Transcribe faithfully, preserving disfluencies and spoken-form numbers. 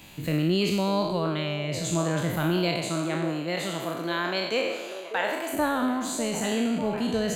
el feminismo, con eh, esos modelos de familia que son ya muy diversos, afortunadamente. Parece que estábamos eh, saliendo un poquito de